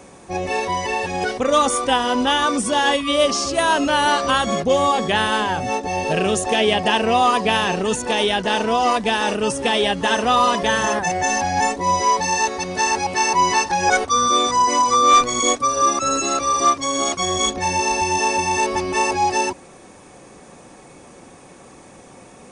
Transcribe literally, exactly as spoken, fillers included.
Просто нам завещана от Бога русская дорога, русская дорога, русская дорога.